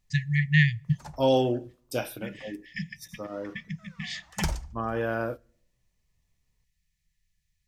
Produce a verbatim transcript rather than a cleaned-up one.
right now. Oh, definitely. So my uh